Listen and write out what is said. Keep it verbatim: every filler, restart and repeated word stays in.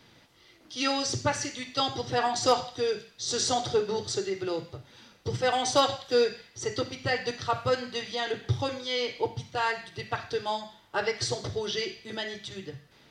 qui ose passer du temps pour faire en sorte que ce centre-bourg se développe, pour faire en sorte que cet hôpital de Craponne devienne le premier hôpital du département avec son projet Humanitude.